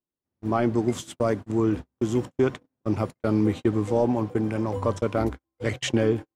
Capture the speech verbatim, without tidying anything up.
mein Berufszweig wohl gesucht wird und habe dann mich hier beworben und bin dann auch Gott sei Dank recht schnell